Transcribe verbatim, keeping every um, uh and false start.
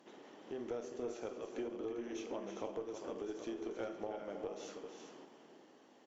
Investors have appeared bearish on the company's ability to add more members.